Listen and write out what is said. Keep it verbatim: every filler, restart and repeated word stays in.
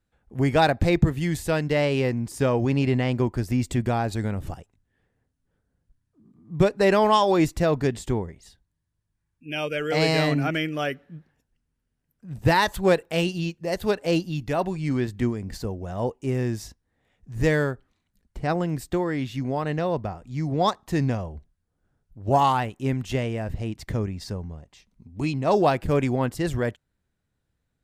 we got a pay-per-view Sunday, and so we need an angle because these two guys are going to fight. But they don't always tell good stories. No, they really and don't. I mean, like that's what A E that's what A E W is doing so well, is they're telling stories you want to know about. You want to know why M J F hates Cody so much. We know why Cody wants his ret-